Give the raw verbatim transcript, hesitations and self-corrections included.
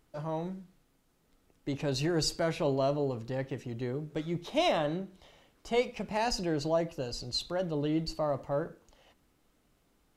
at home because you're a special level of dick if you do. But you can take capacitors like this and spread the leads far apart.